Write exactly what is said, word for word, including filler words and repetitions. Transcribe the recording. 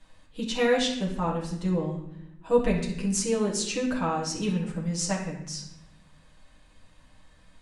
He cherished the thought of the duel, hoping to conceal its true cause even from his seconds.